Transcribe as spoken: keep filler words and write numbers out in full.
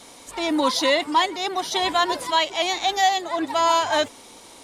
Demoschild. Mein Demoschild war mit zwei Engeln und war äh,